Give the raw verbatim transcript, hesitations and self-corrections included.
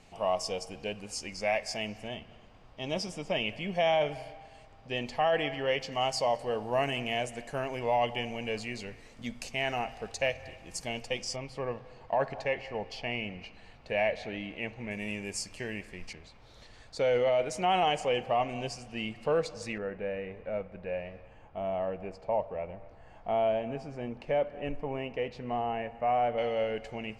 process that did this exact same thing. And this is the thing, if you have the entirety of your H M I software running as the currently logged in Windows user, you cannot protect it. It's going to take some sort of architectural change to actually implement any of these security features. So uh, this is not an isolated problem, and this is the first zero day of the day, uh, or this talk rather. Uh, and this is in K E P Infolink H M I five oh oh two